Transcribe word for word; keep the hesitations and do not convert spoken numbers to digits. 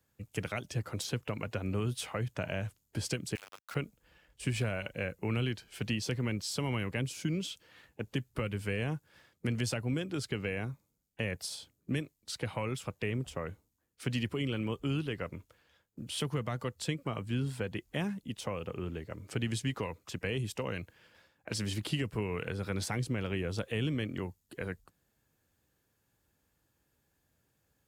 generelt det her koncept om, at der er noget tøj, der er bestemt til køn, synes jeg er underligt, fordi så, kan man, så må man jo gerne synes, at det bør det være. Men hvis argumentet skal være, at mænd skal holdes fra dametøj, fordi de på en eller anden måde ødelægger dem, så kunne jeg bare godt tænke mig at vide, hvad det er i tøjet, der ødelægger dem. Fordi hvis vi går tilbage i historien, altså hvis vi kigger på altså renæssancemalerier, så alle mænd jo altså,